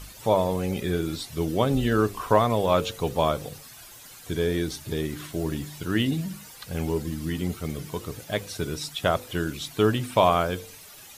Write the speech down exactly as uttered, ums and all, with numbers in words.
following is the one-year chronological Bible. Today is day forty-three, and we'll be reading from the book of Exodus, chapters thirty-five